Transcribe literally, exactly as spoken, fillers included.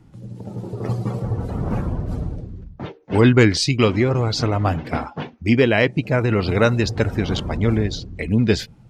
Vuelve el siglo de oro a Salamanca. Vive la épica de los grandes tercios españoles en un desfile